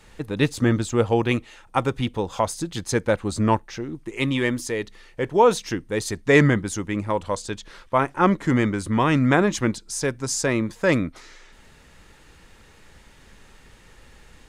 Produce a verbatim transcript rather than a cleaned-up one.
that its members were holding other people hostage. It said that was not true. The N U M said it was true. They said their members were being held hostage by AMCU members. Mine Management said the same thing.